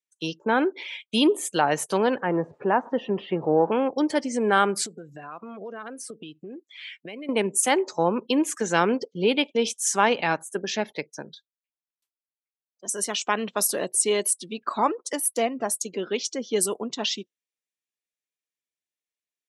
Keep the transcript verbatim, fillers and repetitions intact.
Gegnern, Dienstleistungen eines plastischen Chirurgen unter diesem Namen zu bewerben oder anzubieten, wenn in dem Zentrum insgesamt lediglich zwei Ärzte beschäftigt sind. Das ist ja spannend, was du erzählst. Wie kommt es denn, dass die Gerichte hier so unterschiedlich